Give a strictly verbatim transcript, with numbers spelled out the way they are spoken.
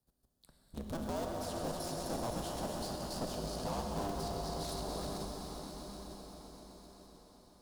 It provides strips from other strips such as dot